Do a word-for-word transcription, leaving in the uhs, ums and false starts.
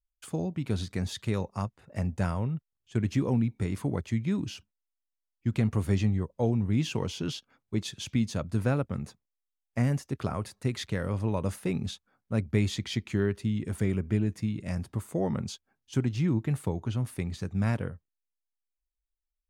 because it can scale up and down so that you only pay for what you use. You can provision your own resources, which speeds up development. And the cloud takes care of a lot of things, like basic security, availability, and performance, so that you can focus on things that matter.